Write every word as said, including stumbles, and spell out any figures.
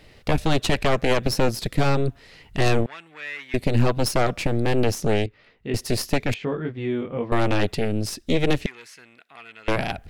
Definitely check out the episodes to come. And one way you can help us out tremendously is to stick a short review over on iTunes, even if you listen on another app.